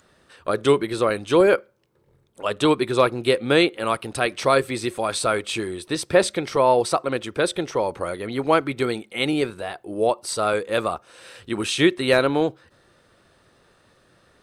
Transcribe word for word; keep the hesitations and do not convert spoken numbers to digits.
I do it because I enjoy it. I do it because I can get meat and I can take trophies if I so choose. This pest control, supplementary pest control program, you won't be doing any of that whatsoever. You will shoot the animal.